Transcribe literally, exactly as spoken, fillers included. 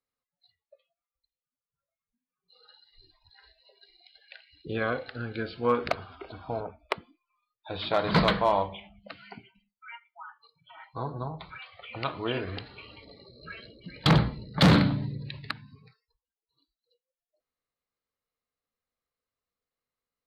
Yeah, and guess what? The phone has shut itself off. Oh no, not really.